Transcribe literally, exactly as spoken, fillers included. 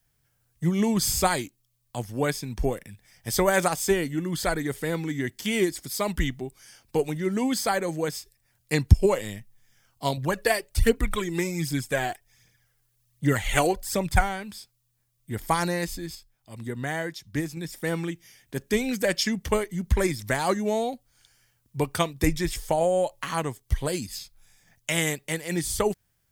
you lose sight of what's important. And so, as I said, you lose sight of your family, your kids for some people. But when you lose sight of what's important, um, what that typically means is that your health sometimes, your finances, um, your marriage, business, family, the things that you put, you place value on, become, they just fall out of place. And, and, and it's so